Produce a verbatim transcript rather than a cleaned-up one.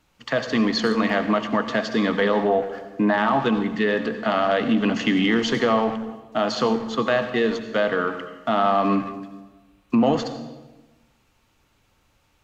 testing. We certainly have much more testing available now than we did uh, even a few years ago. Uh, so, so that is better. Um, most